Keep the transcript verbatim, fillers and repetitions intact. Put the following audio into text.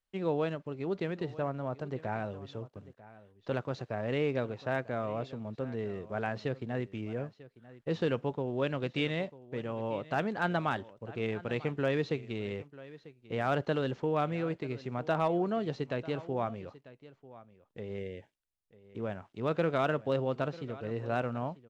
Digo, bueno, porque últimamente se está mandando bastante cagado Ubisoft con todas las cosas que agrega o que saca o hace un montón de balanceos que nadie pidió. Eso es lo poco bueno que tiene, pero también anda mal, porque por ejemplo hay veces que eh, ahora está lo del fuego amigo, viste que si matás a uno ya se te activa el fuego amigo. Eh, y bueno, igual creo que ahora lo podés votar si lo querés dar o no,